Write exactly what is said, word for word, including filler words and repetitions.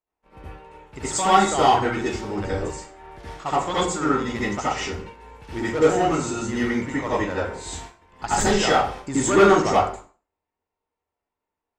Its five-star heritage hotels have considerably gained traction, with performances nearing pre-COVID levels. Essentia is well on track